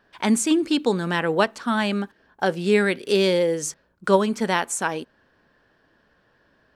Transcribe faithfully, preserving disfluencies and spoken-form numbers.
And seeing people, no matter what time of year it is, going to that site,